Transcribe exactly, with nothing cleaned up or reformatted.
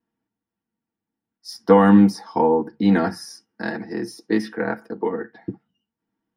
Storms hauled "Enos" and his spacecraft aboard.